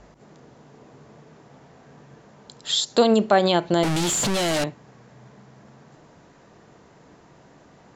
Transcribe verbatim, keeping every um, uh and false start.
что непонятно объясняю